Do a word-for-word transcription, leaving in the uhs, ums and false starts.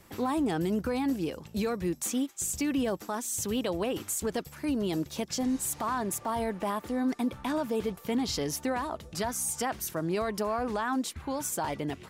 Langham in Grandview. Your boutique Studio Plus suite awaits with a premium kitchen, spa-inspired bathroom, and elevated finishes throughout. Just steps from your door, lounge poolside in a